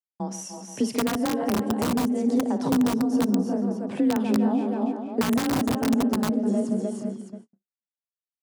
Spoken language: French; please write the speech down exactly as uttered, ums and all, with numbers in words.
Puisque Lazare a été diagnostiqué à trente-neuf ans seulement. Plus largement, Lazare a été de validisme.